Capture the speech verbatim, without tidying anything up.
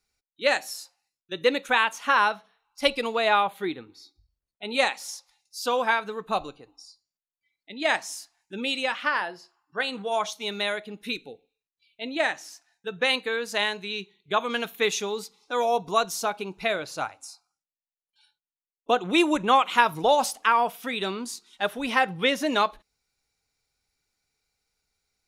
Yes, the Democrats have taken away our freedoms. And yes, so have the Republicans. And yes, the media has brainwashed the American people. And yes, the bankers and the government officials, they're all blood-sucking parasites. But we would not have lost our freedoms if we had risen up